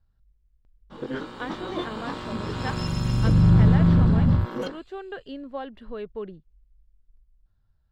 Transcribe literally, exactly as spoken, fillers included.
আসলে আমার সমস্যা, আমি খেলার সময় প্রচণ্ড ইনভলভড হয়ে পড়ি।